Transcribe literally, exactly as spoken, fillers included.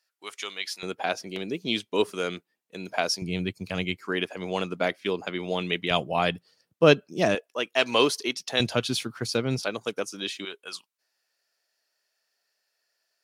with Joe Mixon in the passing game, and they can use both of them in the passing game. They can kind of get creative, having one in the backfield and having one maybe out wide. But yeah, like at most eight to ten touches for Chris Evans. I don't think that's an issue as